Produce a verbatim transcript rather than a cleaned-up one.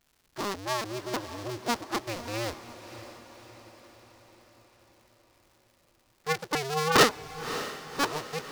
ก่อนหน้านี้ก็ปกติดี